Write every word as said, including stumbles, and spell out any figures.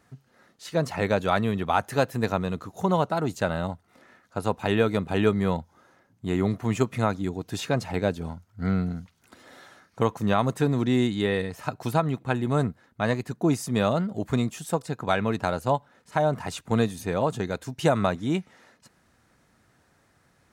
시간 잘 가죠. 아니면 이제 마트 같은 데 가면은 그 코너가 따로 있잖아요. 가서 반려견, 반려묘, 예, 용품 쇼핑하기 이것도 시간 잘 가죠. 음. 그렇군요. 아무튼 우리 예, 구삼육팔 님은 만약에 듣고 있으면 오프닝 출석 체크 말머리 달아서 사연 다시 보내주세요. 저희가 두피 안마기